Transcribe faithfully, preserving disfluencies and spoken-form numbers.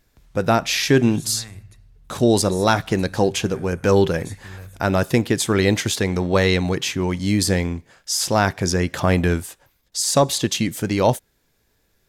but that shouldn't cause a lack in the culture that we're building. And I think it's really interesting the way in which you're using Slack as a kind of substitute for the office.